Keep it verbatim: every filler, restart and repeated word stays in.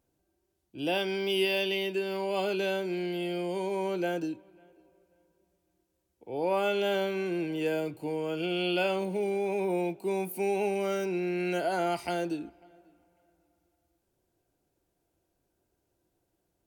لم يلد ولم يولد ولم يكن له كفوا أحد.